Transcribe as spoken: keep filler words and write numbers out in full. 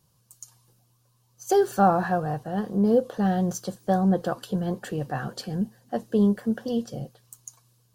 So far, however, no plans to film a documentary about him have been completed.